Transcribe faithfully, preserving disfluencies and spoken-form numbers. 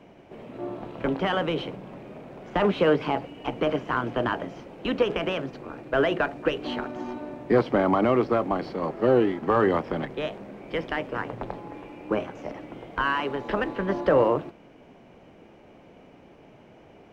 From television. Some shows have, have better sounds than others. You take that M Squad. Well, they got great shots. Yes, ma'am. I noticed that myself. Very, very authentic. Yeah, just like life. Well, sir, I was coming from the store.